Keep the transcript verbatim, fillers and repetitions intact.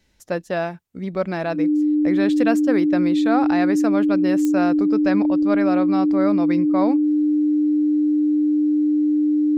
stať výborné rady. Takže ešte raz ťa vítam, Mišo, a ja by som možno dnes túto tému otvorila rovno tvojou novinkou.